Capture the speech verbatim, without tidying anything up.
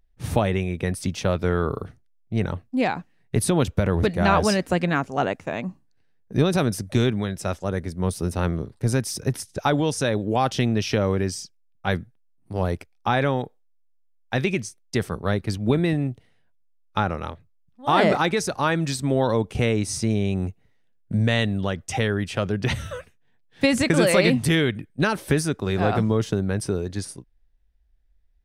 fighting against each other, or, you know. Yeah. It's so much better with but guys. But not when it's like an athletic thing. The only time it's good when it's athletic is most of the time, because it's, it's, I will say, watching the show, it is, I like, I don't, I think it's different, right? Because women, I don't know. I'm, I guess I'm just more okay seeing men like tear each other down. Physically. Because it's like a dude, not physically, oh. like emotionally, mentally, just